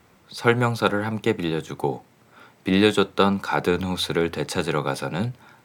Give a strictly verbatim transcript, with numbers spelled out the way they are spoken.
설명서를 함께 빌려주고 빌려줬던 가든 호수를 되찾으러 가서는